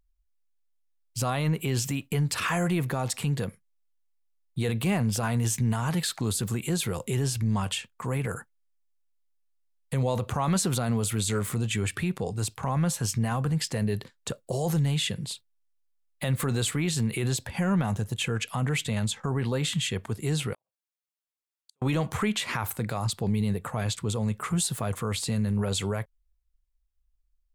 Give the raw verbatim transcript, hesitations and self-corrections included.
Zion is the entirety of God's kingdom. Yet again, Zion is not exclusively Israel. It is much greater. And while the promise of Zion was reserved for the Jewish people, this promise has now been extended to all the nations. And for this reason, it is paramount that the church understands her relationship with Israel. We don't preach half the gospel, meaning that Christ was only crucified for our sin and resurrected.